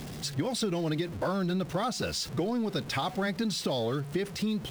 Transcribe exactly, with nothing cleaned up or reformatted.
You also don't want to get burned in the process. Going with a top-ranked installer, fifteen